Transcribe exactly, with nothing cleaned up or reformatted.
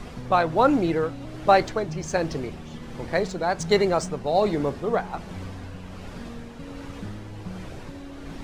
by one meter by twenty centimeters. Okay, so that's giving us the volume of the raft.